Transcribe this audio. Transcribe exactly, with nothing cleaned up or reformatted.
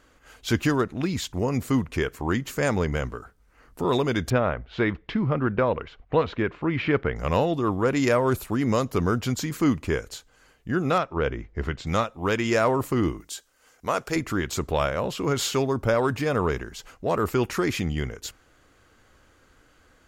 Secure at least one food kit for each family member. For a limited time, save two hundred dollars, plus get free shipping on all their Ready Hour three-month emergency food kits. You're not ready if it's not Ready Hour Foods. My Patriot Supply also has solar-powered generators, water filtration units,